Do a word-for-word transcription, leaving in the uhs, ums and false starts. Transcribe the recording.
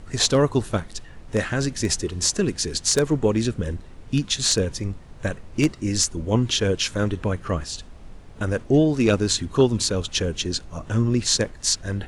historical fact, there has existed and still exist several bodies of men, each asserting that it is the one church founded by Christ, and that all the others who call themselves churches are only sects and